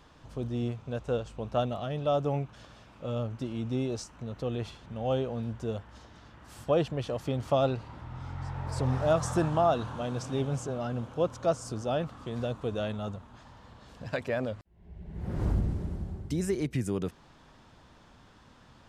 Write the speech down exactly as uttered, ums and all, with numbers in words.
Für die nette, spontane Einladung. Die Idee ist natürlich neu und äh, freue ich mich auf jeden Fall, zum ersten Mal meines Lebens in einem Podcast zu sein. Vielen Dank für die Einladung. Ja, gerne. Diese Episode